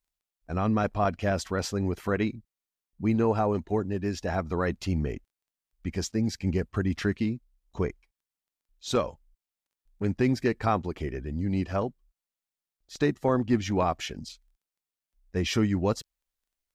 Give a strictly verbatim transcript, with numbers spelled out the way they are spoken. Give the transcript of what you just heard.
And on my podcast, Wrestling with Freddie, we know how important it is to have the right teammate, because things can get pretty tricky quick. So, when things get complicated and you need help, State Farm gives you options. They show you what's